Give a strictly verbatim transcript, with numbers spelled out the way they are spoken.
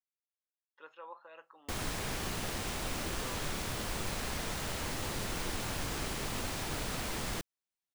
Tras trabajar como